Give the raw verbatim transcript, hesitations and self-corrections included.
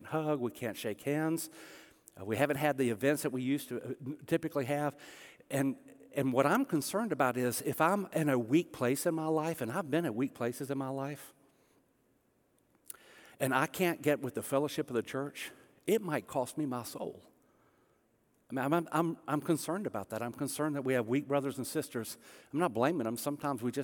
hug, we can't shake hands. Uh, we haven't had the events that we used to uh, typically have. And and what I'm concerned about is if I'm in a weak place in my life, and I've been at weak places in my life, and I can't get with the fellowship of the church, it might cost me my soul. I mean, I'm, I'm, I'm concerned about that. I'm concerned that we have weak brothers and sisters. I'm not blaming them. Sometimes we just